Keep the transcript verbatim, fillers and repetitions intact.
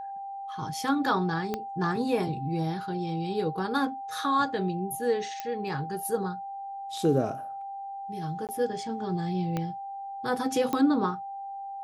好，香港男男演员和演员有关，那他的名字是两个字吗？是的。两个字的香港男演员，那他结婚了吗？